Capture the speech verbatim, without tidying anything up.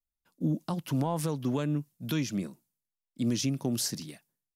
O automóvel do ano dois mil. Imagine como seria.